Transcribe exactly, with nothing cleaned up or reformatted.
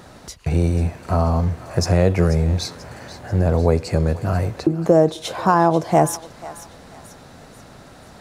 He um, has had dreams and that awake him at night. The child has